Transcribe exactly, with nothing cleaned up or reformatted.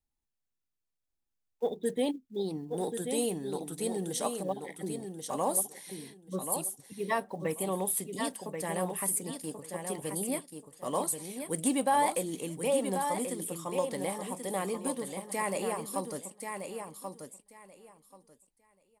نقطتين اتنين نقطتين نقطتين مش اكتر ولا اقل. خلاص. بصي تجيبي بقى كوبايتين ونص دقيق، تحطي عليها محسن الكيك وتحطي الفانيليا. خلاص. وتجيبي بقى الباقي من الخليط اللي في الخلاط اللي احنا حطينا عليه البيض، وتحطيه على ايه، على الخلطه دي.